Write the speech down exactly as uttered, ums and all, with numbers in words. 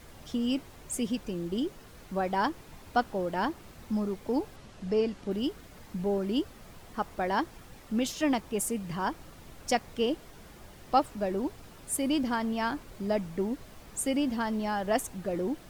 ಖೀರ್ ಸಿಹಿ ತಿಂಡಿ, ವಡಾ, ಪಕೋಡಾ, ಮುರುಕು, ಬೇಲ್ಪುರಿ, ಬೋಳಿ, ಹಪ್ಪಳ, ಮಿಶ್ರಣಕ್ಕೆ ಸಿದ್ಧ, ಚಕ್ಕೆ, ಪಫ್ಗಳು, ಸಿರಿಧಾನ್ಯ ಲಡ್ಡು, ಸಿರಿಧಾನ್ಯ ರಸ್ಕ್ಗಳು,